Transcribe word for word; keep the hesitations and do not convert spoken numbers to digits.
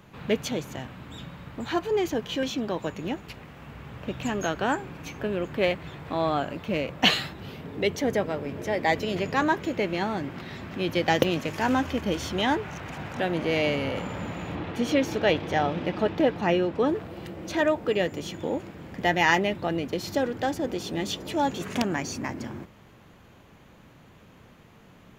맺혀 있어요. 화분에서 키우신 거거든요. 백향가가 지금 이렇게 어 이렇게 맺혀져 가고 있죠. 나중에 이제 까맣게 되면 이제 나중에 이제 까맣게 되시면 그럼 이제 드실 수가 있죠. 근데 겉에 과육은 차로 끓여 드시고 그 다음에 안에 거는 이제 수저로 떠서 드시면 식초와 비슷한 맛이 나죠.